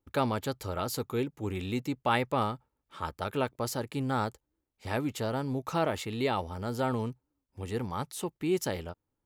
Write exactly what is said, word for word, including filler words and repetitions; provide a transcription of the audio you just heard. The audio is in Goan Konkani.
बांदकामाच्या थरासकयल पुरिल्लीं तीं पायपां हाताक लागपासारकीं नात ह्या विचारान मुखार आशिल्लीं आव्हानां जाणून म्हजेर मातसो पेंच आयला.